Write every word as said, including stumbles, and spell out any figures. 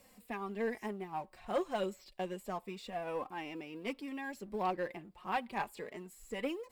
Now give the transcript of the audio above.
founder and now co-host of The Selfie Show. I am a N I C U nurse, blogger, and podcaster, and sitting